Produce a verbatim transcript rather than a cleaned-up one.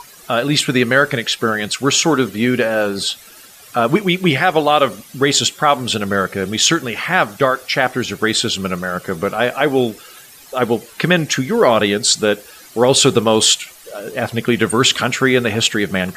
uh, at least with the American experience, we're sort of viewed as uh, we, we we have a lot of racist problems in America, and we certainly have dark chapters of racism in America. But I, I will I will commend to your audience that we're also the most uh, ethnically diverse country in the history of mankind.